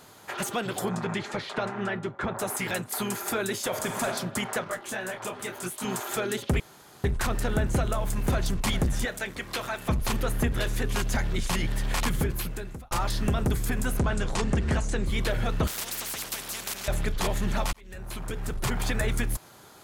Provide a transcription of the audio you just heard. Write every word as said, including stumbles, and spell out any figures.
Hast meine Runde nicht verstanden? Nein, du konterst sie rein zufällig auf dem falschen Beat. Aber kleiner, glaub, jetzt bist du völlig bring den Konterlines alle auf dem falschen Beat. Ja, dann gib doch einfach zu, dass dir Dreivierteltakt nicht liegt. Wie willst du denn verarschen, Mann? Du findest meine Runde krass, denn jeder hört doch, dass ich bei dir den Nerv getroffen hab. Wie nennst du bitte Püppchen, ey, willst